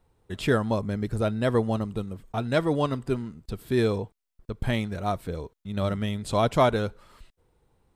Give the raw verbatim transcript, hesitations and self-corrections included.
to cheer them up, man, because I never want them to, I never want them to feel the pain that I felt. You know what I mean? So I try to